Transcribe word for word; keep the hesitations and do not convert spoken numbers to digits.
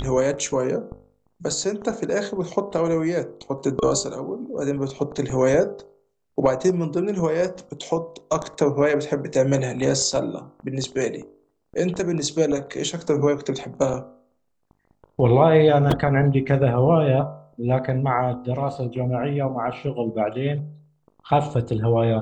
هوايات شويه. بس انت في الاخر بتحط اولويات، تحط الدراسه الاول وبعدين بتحط الهوايات، وبعدين من ضمن الهوايات بتحط اكتر هوايه بتحب تعملها اللي هي السله بالنسبه لي. انت بالنسبه لك ايش اكتر هوايه كنت بتحبها؟ والله أنا كان عندي كذا هواية، لكن مع الدراسة الجامعية ومع الشغل بعدين خفت الهوايات.